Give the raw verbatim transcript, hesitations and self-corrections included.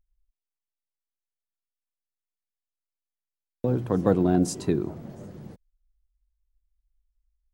Toward Borderlands two.